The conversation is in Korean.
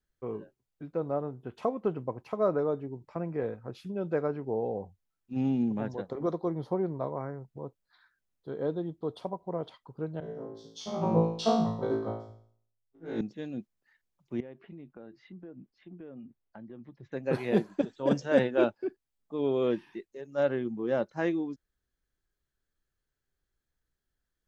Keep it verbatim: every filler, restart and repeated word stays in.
어, 일단 나는 이제 차부터 좀 바꿔. 차가 내가 지금 타는 게 한 십 년 돼가지고 음, 조금 뭐 맞아. 덜거덕거리는 소리는 나고, 아유, 뭐, 저 애들이 또 차 바꾸라 자꾸 그러냐. 차는 뭐, 차는 바꿔야 될까. 그래, 이제는 브이아이피니까 신변, 신변 안전부터 생각해야지. 또 좋은 차애가 그 옛날에 뭐야 타이거